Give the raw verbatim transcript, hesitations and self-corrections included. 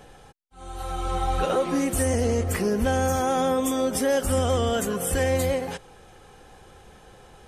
कभी देखना मुझे गौर से।